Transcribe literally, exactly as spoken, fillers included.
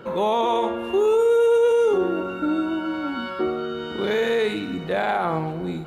Go ooh, ooh, way down we